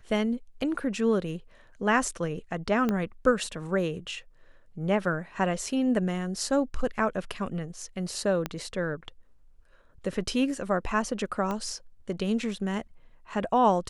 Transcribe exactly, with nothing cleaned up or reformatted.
Then incredulity, lastly a downright burst of rage. Never had I seen the man so put out of countenance and so disturbed. The fatigues of our passage across, the dangers met, had all